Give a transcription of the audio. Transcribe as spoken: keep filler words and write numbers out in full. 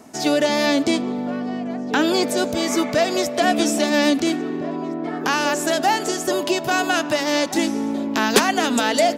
Studenti, angithuphisa upay Mister Vicente. Akasebenzi simkhipha amabhetri, akana mali.